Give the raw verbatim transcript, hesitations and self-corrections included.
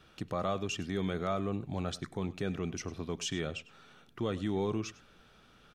και η παράδοση δύο μεγάλων μοναστικών κέντρων της Ορθοδοξίας, του Αγίου Όρους